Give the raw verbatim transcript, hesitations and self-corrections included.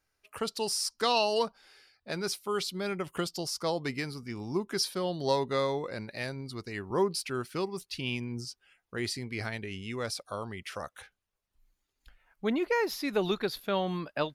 Crystal Skull. And this first minute of Crystal Skull begins with the Lucasfilm logo and ends with a roadster filled with teens racing behind a U S Army truck. When you guys see the Lucasfilm L